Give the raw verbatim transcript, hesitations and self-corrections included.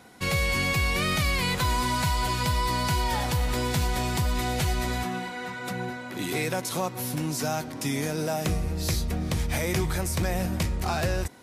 Jeder Tropfen sagt dir leis, hey, du kannst mehr als